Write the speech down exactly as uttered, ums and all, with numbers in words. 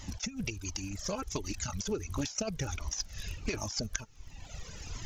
two D V D thoughtfully comes with English subtitles. It also comes